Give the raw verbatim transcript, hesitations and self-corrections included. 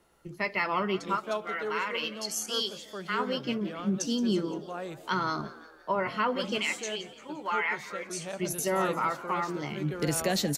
In fact, I've already We talked to felt that her there was about really it no to see purpose for how we humans can beyond this physical continue life. uh, or how we But can he actually said the improve our purpose that we efforts to have in this preserve life our is for us to farmland. figure The out discussions